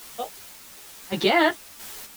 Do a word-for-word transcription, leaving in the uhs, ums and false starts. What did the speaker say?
Oh, I guess.